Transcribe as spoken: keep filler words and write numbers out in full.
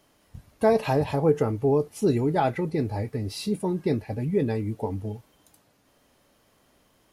该台还会转播自由亚洲电台等西方电台的越南语广播。